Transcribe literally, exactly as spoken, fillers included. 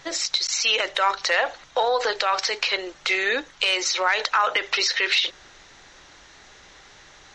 to see a doctor, all the doctor can do is write out a prescription.